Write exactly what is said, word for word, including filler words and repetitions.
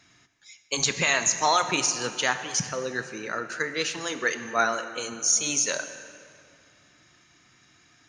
In Japan, smaller pieces of Japanese calligraphy are traditionally written while in seiza.